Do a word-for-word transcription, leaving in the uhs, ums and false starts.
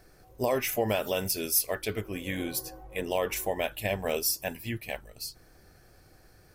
Large format lenses are typically used in large format cameras and view cameras.